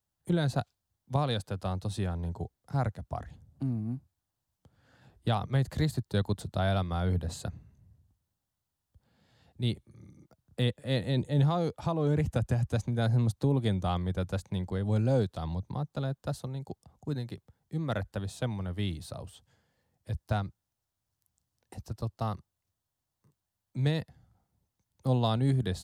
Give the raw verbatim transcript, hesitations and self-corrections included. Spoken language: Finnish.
yleensä valjastetaan tosiaan niin kuin härkäpari. Mm-hmm. Ja meitä kristittyjä kutsutaan elämään yhdessä. Niin en, en, en halua yrittää tehdä tästä mitään semmoista tulkintaa, mitä tästä niin kuin ei voi löytää, mutta mä ajattelen, että tässä on niin kuin kuitenkin ymmärrettävissä semmoinen viisaus, että, että tota, me ollaan yhdessä